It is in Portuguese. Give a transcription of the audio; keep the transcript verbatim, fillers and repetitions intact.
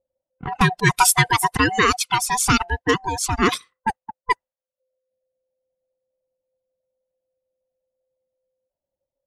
Então pode ser coisa traumática, seu cérebro bagunça, né?